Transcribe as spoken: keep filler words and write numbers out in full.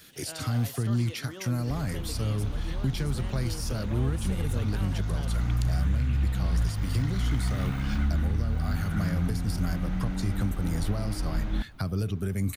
It's time for a new chapter in our lives, so we chose a place. Uh, we were originally going to go and live in Gibraltar, uh, mainly because they speak English, and so um, although I have my own business and I have a property company as well, so I have a little bit of income